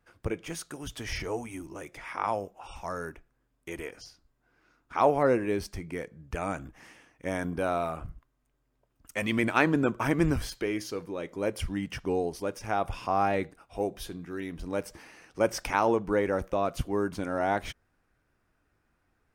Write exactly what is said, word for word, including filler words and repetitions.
But it just goes to show you like how hard it is. How hard it is to get done. And uh And I mean, I'm in the I'm in the space of like, let's reach goals, let's have high hopes and dreams, and let's let's calibrate our thoughts, words, and our actions.